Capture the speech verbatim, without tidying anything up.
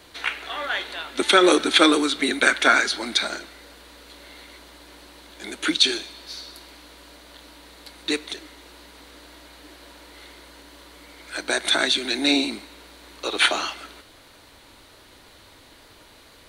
All right, now. The fellow, the fellow was being baptized one time, and the preacher dipped him. I baptize you in the name of the Father,